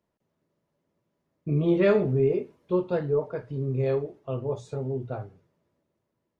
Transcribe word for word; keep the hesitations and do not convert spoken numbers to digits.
Mireu bé tot allò que tingueu al vostre voltant.